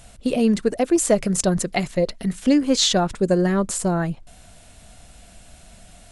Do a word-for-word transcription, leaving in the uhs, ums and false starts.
He aimed with every circumstance of effort and flew his shaft with a loud sigh.